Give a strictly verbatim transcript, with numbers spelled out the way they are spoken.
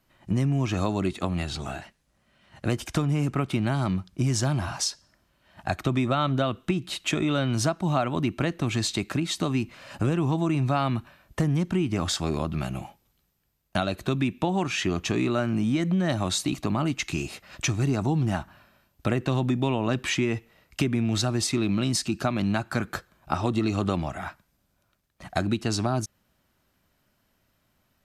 Nemôže hovoriť o mne zlé. Veď kto nie je proti nám, je za nás. A kto by vám dal piť, čo i len za pohár vody, preto, že ste Kristovi, veru hovorím vám, ten nepríde o svoju odmenu. Ale kto by pohoršil, čo i len jedného z týchto maličkých, čo veria vo mňa, pre toho by bolo lepšie, keby mu zavesili mlynský kameň na krk a hodili ho do mora. Ak by ťa z vás